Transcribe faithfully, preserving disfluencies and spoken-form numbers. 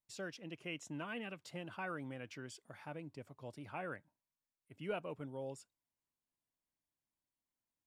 Research indicates nine out of ten hiring managers are having difficulty hiring. If you have open roles,